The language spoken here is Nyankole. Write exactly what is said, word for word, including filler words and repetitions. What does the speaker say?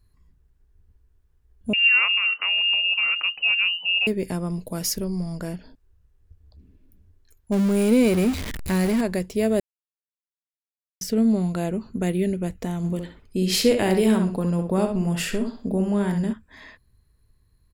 Ebe abamukwasire omu ngaro. Omwerere ari hagati y'abakwasire omu ngaro bariyo nibatambura. Ishe ari aha mukono gwa bumosho gw'omwana